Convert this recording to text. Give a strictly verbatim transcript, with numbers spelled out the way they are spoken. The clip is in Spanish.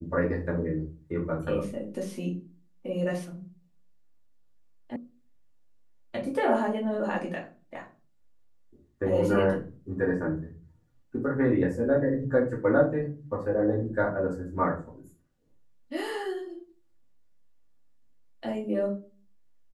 por ahí te está muriendo. Sí, pasa. Exacto, sí. Tienes razón. A, a ti te vas a, ya no me vas a quitar. Ya. A Tengo ver, sigue tú. una interesante. ¿Qué preferirías, ser alérgica al chocolate o ser alérgica a los smartphones? Ay, Dios.